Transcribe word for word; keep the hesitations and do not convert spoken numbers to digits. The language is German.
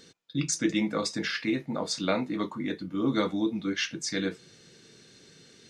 Kriegsbedingt aus den Städten aufs Land evakuierte Bürger wurden durch spezielle